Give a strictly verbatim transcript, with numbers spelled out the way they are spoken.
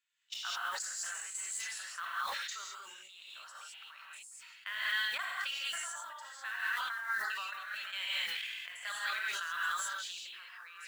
Um, there's just how to illuminate those pain points. And yeah, take a moment to look back on our work you've already put in and celebrate your milestones, achieving